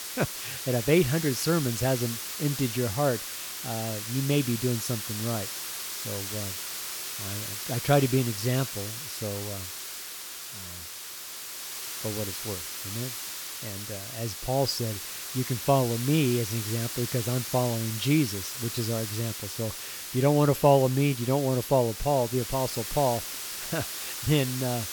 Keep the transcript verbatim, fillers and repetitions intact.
And if eight hundred sermons hasn't emptied your heart, uh, you may be doing something right. So uh, I, I try to be an example, so uh, uh, for what it's worth. Amen? And uh, as Paul said, you can follow me as an example because I'm following Jesus, which is our example. So if you don't want to follow me, if you don't want to follow Paul, the Apostle Paul, then uh,